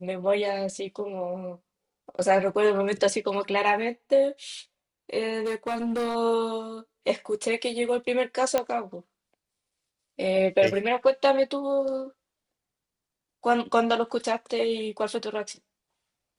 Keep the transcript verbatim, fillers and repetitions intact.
Memoria así como, o sea, recuerdo el momento así como claramente eh, de cuando escuché que llegó el primer caso acá, po. Eh, pero Sí. primero cuéntame tú cuán- cuándo lo escuchaste y cuál fue tu reacción.